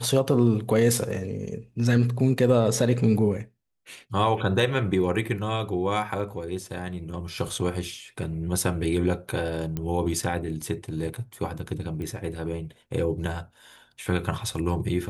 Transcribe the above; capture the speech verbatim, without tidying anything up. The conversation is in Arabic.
الشخصيات الكويسة، يعني زي ما تكون كده سالك من جواه. اه، هو كان دايما بيوريك ان هو جواه حاجة كويسة، يعني ان هو مش شخص وحش. كان مثلا بيجيب لك آه، ان هو بيساعد الست اللي هي كانت في واحدة كده كان بيساعدها باين هي وابنها، مش فاكر كان حصل لهم ايه.